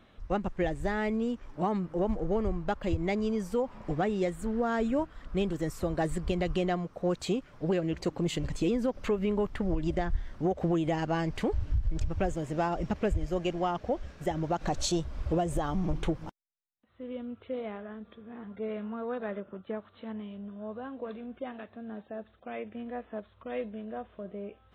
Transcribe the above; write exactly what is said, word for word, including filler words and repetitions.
wampa plazani obona omubaka yenanyinizo oba yaziwaayo nendoza ensonga zigenda genda mu kooti obwe electoral commission kati yayinza okuprovinga otubulira okubulira abantu nti empapula ziba empapula zizogerwako za mubaka ki oba za muntu siri mte abantu bange mwewe bale kujja ku channel eno obanga oli mpya nga tonna subscribinga subscribinga for the